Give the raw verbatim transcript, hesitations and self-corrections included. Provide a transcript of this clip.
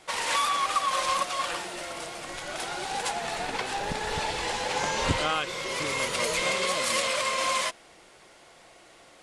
Gosh.